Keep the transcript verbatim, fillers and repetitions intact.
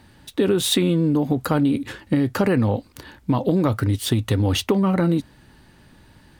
してるシーンの他に、えー、彼の、まあ、音楽についても人柄に